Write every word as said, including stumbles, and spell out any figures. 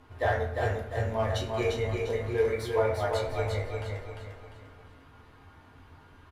Dan Dan and Marching Game, lyrics by Marching Game.